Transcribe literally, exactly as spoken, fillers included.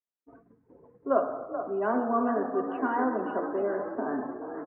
Look, the young woman is with child and shall bear a son.